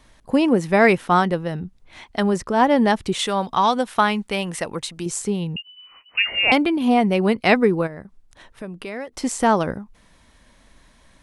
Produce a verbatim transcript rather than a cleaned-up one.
Queen was very fond of him, and was glad enough to show him all the fine things that were to be seen. Hand in hand they went everywhere, from garret to cellar.